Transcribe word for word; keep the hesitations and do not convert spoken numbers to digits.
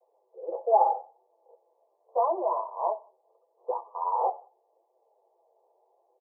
名画、小鸟、小孩。